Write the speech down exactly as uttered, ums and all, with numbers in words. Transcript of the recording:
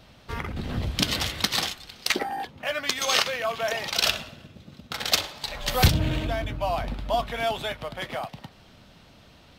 Enemy U A V overhead. Extraction standing by. Mark an L Z for pickup.